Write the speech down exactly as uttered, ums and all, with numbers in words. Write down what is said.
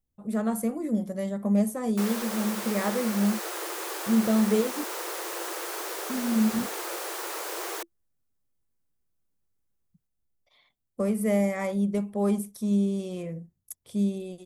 Já nascemos juntas, né? Já começa aí, já fomos criadas juntas. Então, desde. Uhum. Pois é, aí depois que, que